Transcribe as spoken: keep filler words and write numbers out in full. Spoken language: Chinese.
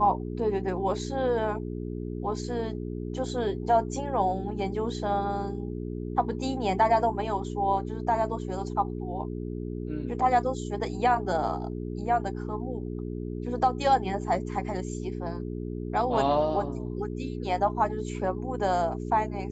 哦，对对对，我是我是就是叫金融研究生，他不第一年大家都没有说，就是大家都学的差不多，就嗯大家都学的一样的一样的科目，就是到第二年才才开始细分。然后我我第哦我第一年的话就是全部的 finance。